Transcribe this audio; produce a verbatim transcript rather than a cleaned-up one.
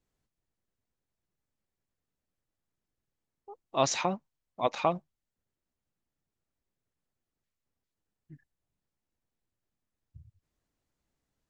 اصحى. اضحى.